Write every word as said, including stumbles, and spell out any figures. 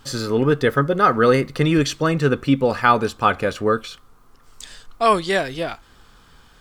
This is a little bit different, but not really. Can you explain to the people how this podcast works? Oh, yeah, yeah.